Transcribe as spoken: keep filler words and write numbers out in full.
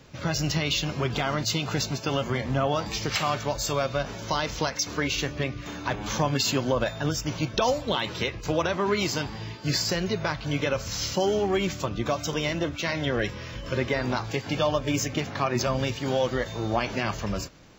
Presentation, we're guaranteeing Christmas delivery at no extra charge whatsoever, five flex free shipping. I promise you'll love it. And listen, if you don't like it for whatever reason, you send it back and you get a full refund. You got till the end of January. But again, that fifty dollar Visa gift card is only if you order it right now from us.